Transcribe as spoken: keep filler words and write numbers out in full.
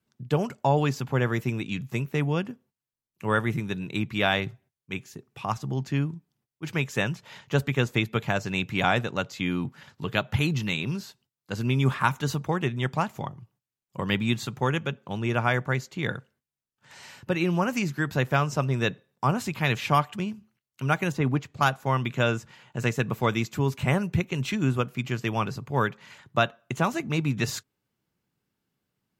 don't always support everything that you'd think they would, or everything that an A P I makes it possible to, which makes sense. Just because Facebook has an A P I that lets you look up page names doesn't mean you have to support it in your platform. Or maybe you'd support it, but only at a higher price tier. But in one of these groups, I found something that honestly kind of shocked me. I'm not going to say which platform because, as I said before, these tools can pick and choose what features they want to support. But it sounds like maybe this